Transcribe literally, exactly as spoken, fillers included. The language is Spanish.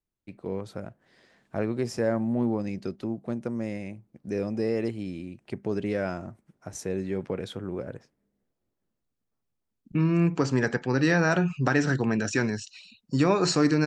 o sea, algo que sea muy bonito. Tú cuéntame de dónde eres y qué podría hacer yo por esos lugares. Mm, pues mira, te podría dar varias recomendaciones. Yo soy de una